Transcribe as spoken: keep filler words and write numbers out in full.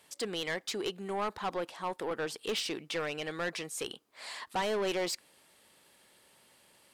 misdemeanor to ignore public health orders issued during an emergency. Violators